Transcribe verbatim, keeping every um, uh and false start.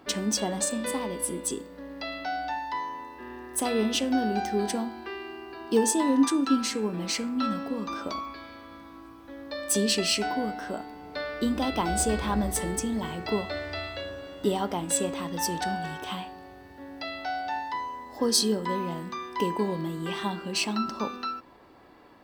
成全了现在的自己。在人生的旅途中，有些人注定是我们生命的过客，即使是过客，应该感谢他们曾经来过，也要感谢他的最终离开。或许有的人给过我们遗憾和伤痛，